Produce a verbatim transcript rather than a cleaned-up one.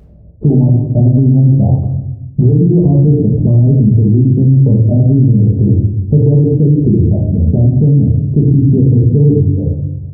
To want everyone else. Radio offers supplies and solutions for every industry, as well as safety assessments and training to keep your facility safe.